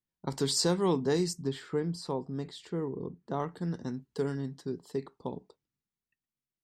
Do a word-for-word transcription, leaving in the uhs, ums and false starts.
After several days, the shrimp-salt mixture will darken and turn into a thick pulp.